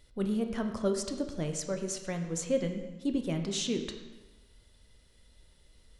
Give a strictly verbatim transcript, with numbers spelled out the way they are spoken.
When he had come close to the place where his friend was hidden, he began to shoot.